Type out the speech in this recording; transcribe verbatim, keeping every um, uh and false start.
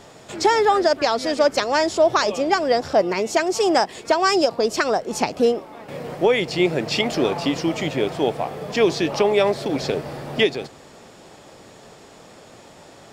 陈时中则表示说，蒋万安说话已经让人很难相信了。蒋万安也回呛了，一起来听。我已经很清楚地提出具体的做法，就是中央速审业者。